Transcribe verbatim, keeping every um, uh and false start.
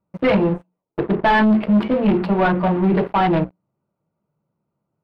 things that the band continued to work on redefining.